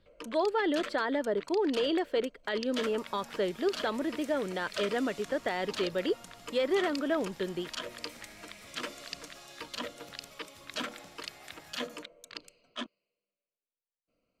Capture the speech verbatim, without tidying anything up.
గోవాలో చాలా వరకు నేల ఫెరిక్ అల్యూమినియం ఆక్సైడ్లు సమృద్ధిగా ఉన్న ఎర్రమట్టితో తయారు చేయబడి ఎర్ర రంగులో ఉంటుంది.